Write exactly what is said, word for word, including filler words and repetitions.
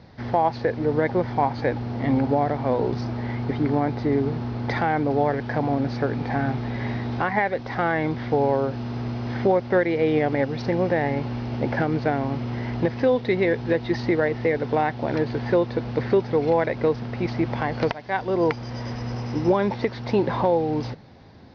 faucet, your regular faucet and your water hose, if you want to time the water to come on a certain time. I have it timed for four thirty a m every single day. It comes on. And the filter here that you see right there, the black one, is the filter, the filter of water that goes to P C pipe, because I got little one sixteenth hose